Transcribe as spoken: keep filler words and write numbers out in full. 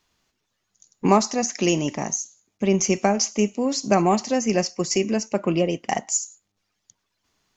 Mostres clíniques: principals tipus de mostres i les possibles peculiaritats.